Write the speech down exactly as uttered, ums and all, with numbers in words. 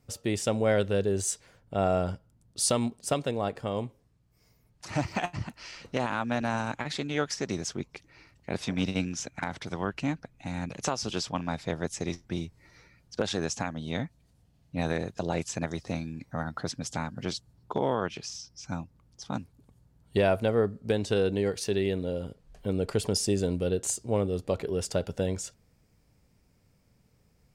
must be somewhere that is uh, some something like home. Yeah, I'm in uh, actually New York City this week. Got a few meetings after the WordCamp, and it's also just one of my favorite cities to be, especially this time of year. You know, the the lights and everything around Christmas time are just gorgeous. So it's fun. Yeah, I've never been to New York City in the in the Christmas season, but it's one of those bucket list type of things.